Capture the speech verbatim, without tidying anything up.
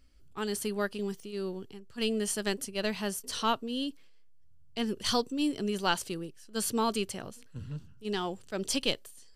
honestly, working with you and putting this event together has taught me and helped me in these last few weeks. The small details, mm-hmm. you know, from tickets